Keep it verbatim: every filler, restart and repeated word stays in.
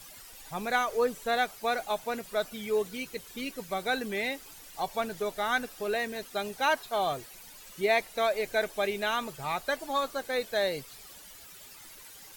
हमरा ओहि सड़क पर अपन प्रतियोगीक ठीक बगलमे अपन दोकान खोलयमे शङ्का छल, किएक तँ एकर परिणाम घातक भऽ सकैत अछि।